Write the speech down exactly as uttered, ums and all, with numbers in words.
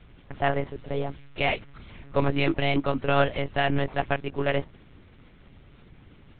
Buenas tardes, Estrella. ¿Qué hay? Como siempre, en control están nuestras particulares